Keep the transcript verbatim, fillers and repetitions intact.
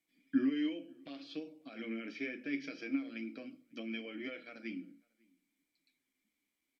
Luego pasó a la Universidad de Texas en Arlington, donde volvió al jardín.